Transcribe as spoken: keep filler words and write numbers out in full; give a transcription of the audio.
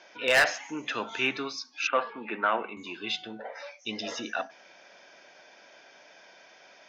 Die ersten Torpedos schossen genau in die Richtung, in die sie abfuhren.